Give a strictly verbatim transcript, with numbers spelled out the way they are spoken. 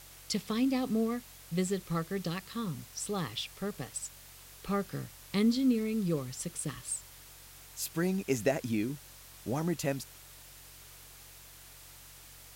To find out more, visit parker.com slash purpose. Parker, engineering your success. Spring, is that you? Warmer temps.